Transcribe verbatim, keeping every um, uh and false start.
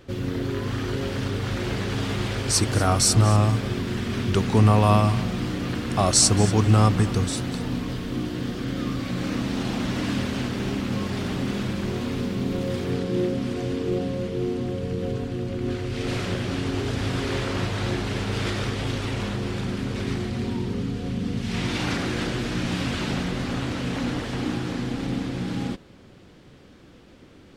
Jsi krásná, dokonalá a svobodná bytost.